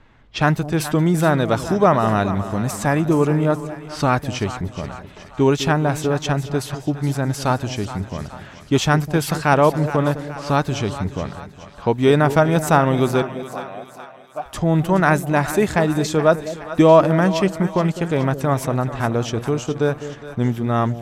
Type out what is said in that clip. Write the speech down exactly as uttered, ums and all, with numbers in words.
چند تا تستو میزنه و خوبم عمل میکنه، سریع دوباره میاد ساعتو چک میکنه. دوباره چند لحظه بعد چند تا تست خوب میزنه، ساعتو چک میکنه. یا چند تا تست خراب میکنه، ساعتو چک میکنه. خب یا یه نفر میاد سرمایه‌گذاری تون تون از لحظه خریدش بعد دائما چک میکنه که قیمت مثلا طلا چطور شده، نمیدونم